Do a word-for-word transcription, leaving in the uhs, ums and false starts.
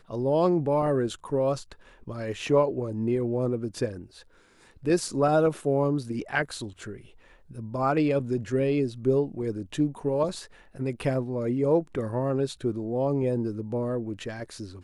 A long bar is crossed by a short one near one of its ends. This latter forms the axle tree. The body of the dray is built where the two cross, and the cattle are yoked or harnessed to the long end of the bar, which acts as a